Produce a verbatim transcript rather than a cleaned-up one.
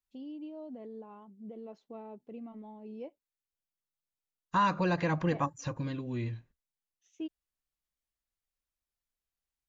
Omicidio della, della sua prima moglie, Ah, quella che era pure che pazza come lui. sì,